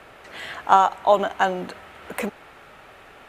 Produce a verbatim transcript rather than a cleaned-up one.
uh, on and